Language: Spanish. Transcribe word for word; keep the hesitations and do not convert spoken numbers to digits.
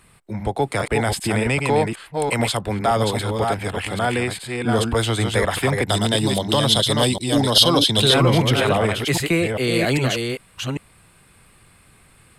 un poco que apenas tienen eco. Hemos apuntado esas potencias regionales, los procesos de integración, que también hay un montón, o sea, que no hay uno solo, sino que son muchos a la vez. Es que eh, hay unos...